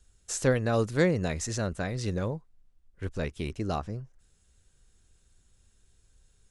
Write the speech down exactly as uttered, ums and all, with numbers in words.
Turned out very nicely sometimes, you know, replied Katy, laughing.